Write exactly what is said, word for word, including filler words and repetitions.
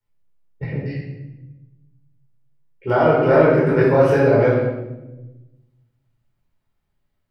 Claro, claro, ¿qué te dejó hacer? A ver.